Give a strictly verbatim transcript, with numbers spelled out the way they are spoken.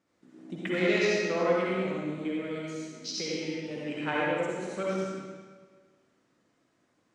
The greatest authority on meteorites stated that the height of its first